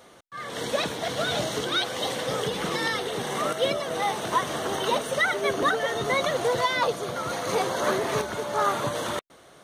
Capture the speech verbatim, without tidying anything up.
Я всегда на папу, но не убираюсь.